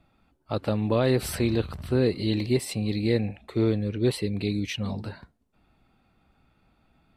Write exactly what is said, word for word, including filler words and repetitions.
Атамбаев сыйлыкты элге сиңирген көөнөргөс эмгеги үчүн алды.